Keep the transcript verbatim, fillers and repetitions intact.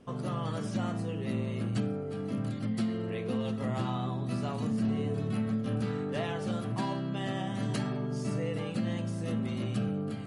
On a Saturday, regular crowds I was in. There's an old man sitting next to me.